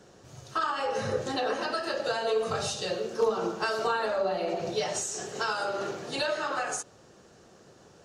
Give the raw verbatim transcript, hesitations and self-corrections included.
Hi, I have like a burning question. Go on, um, fire away. Yes. Um, you know how Matt